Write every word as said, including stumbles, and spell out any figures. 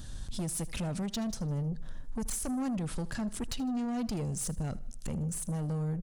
He is a clever gentleman, with some wonderful comforting new ideas about things, my lord.